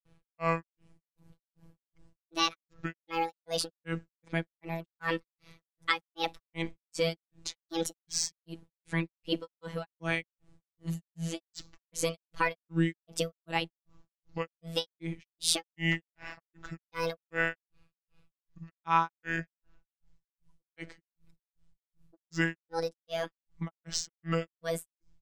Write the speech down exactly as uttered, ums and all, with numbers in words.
Um, then, my relationship with my partner, John, I've made a point to try him to see different people who are like, this person is part of me doing what I do. But they show me how to could kind of where I like was able to do. My son was